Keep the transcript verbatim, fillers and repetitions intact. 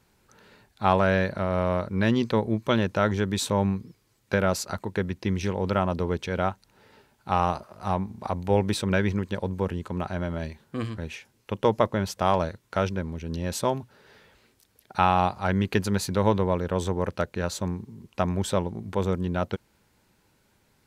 Ale uh, není to úplne tak, že by som teraz ako keby tým žil od rána do večera a, a, a bol by som nevyhnutne odborníkom na em em á. Mm-hmm. Vieš, toto opakujem stále každému, že nie som. A aj my, keď sme si dohodovali rozhovor, tak ja som tam musel upozorniť na to,